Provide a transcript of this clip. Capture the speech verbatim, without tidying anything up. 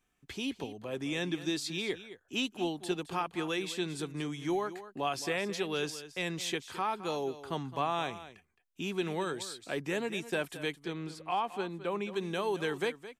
people by the end of this year, equal to the populations of New York, Los Angeles, and Chicago combined. Even worse, identity theft victims often don't even know they're victims.